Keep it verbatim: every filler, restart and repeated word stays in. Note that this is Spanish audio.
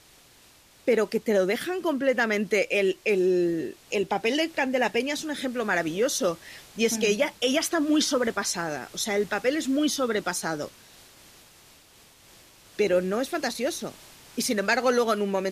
pero que te lo dejan completamente. El, el, el papel de Candela Peña es un ejemplo maravilloso, y es que uh-huh. ella, ella está muy sobrepasada, o sea, el papel es muy sobrepasado, pero no es fantasioso. Y sin embargo, luego en un momento